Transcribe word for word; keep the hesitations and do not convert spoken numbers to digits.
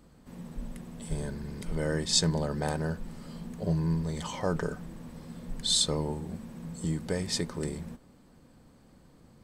in a very similar manner, only harder. So you basically